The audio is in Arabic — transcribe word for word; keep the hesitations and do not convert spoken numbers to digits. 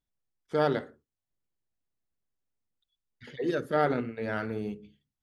فعلا. الحقيقة فعلا يعني